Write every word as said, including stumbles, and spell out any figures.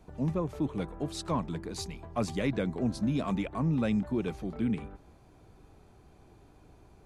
onwelvoeglik of skadelik is nie. As jy dink ons nie aan die aanlyn kode voldoen nie,